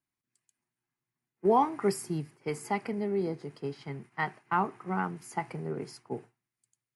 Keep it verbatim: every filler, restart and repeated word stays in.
Wong received his secondary education at Outram Secondary School.